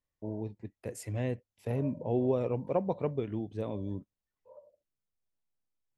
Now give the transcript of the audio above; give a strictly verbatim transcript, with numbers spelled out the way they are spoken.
والتقسيمات، فاهم؟ هو رب ربك رب قلوب زي ما بيقولوا.